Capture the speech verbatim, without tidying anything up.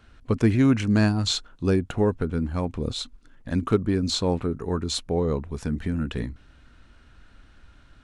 But the huge mass lay torpid and helpless, and could be insulted or despoiled with impunity.